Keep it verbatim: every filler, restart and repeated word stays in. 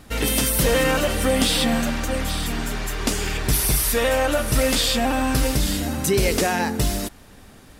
It's a celebration. It's a celebration. Dear God,